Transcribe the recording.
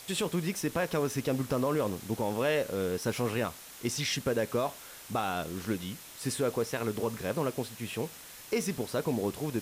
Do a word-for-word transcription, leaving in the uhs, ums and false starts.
J'ai surtout dit que c'est pas qu'un, c'est qu'un bulletin dans l'urne, donc en vrai, euh, ça change rien. Et si je suis pas d'accord, bah je le dis, c'est ce à quoi sert le droit de grève dans la Constitution, et c'est pour ça qu'on me retrouve depuis